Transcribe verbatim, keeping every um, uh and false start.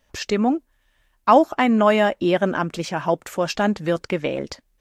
Abstimmung. Auch ein neuer ehrenamtlicher Hauptvorstand wird gewählt.